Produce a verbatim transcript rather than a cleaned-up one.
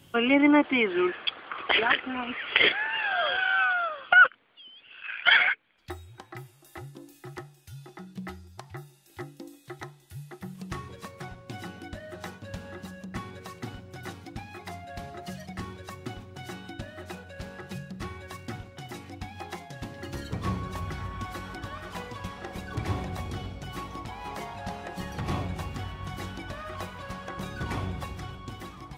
Πολύ δυνατή ζουν.